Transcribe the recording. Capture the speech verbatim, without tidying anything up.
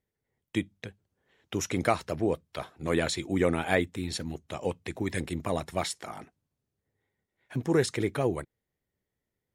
Tyttö, tuskin kahta vuotta, nojasi ujona äitiinsä, mutta otti kuitenkin palat vastaan. Hän pureskeli kauan.